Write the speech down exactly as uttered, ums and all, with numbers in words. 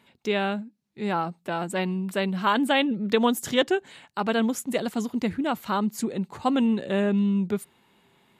der ja, da sein, sein Hahnsein demonstrierte. Aber dann mussten sie alle versuchen, der Hühnerfarm zu entkommen, ähm, bevor